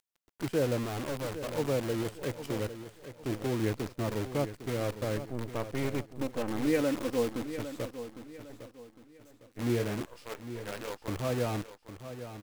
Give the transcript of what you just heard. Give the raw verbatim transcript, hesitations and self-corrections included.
kyselemään ovelta ovelle, jos eksyvät, kun kuljetusnaru katkeaa tai kuntapiirit mukana mielenosoituksessa. Mielenosoittajajoukon hajaan